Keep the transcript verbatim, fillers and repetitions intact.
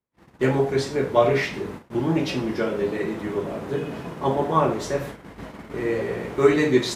demokrasi ve barıştı. Bunun için mücadele ediyorlardı. Ama maalesef e, öyle bir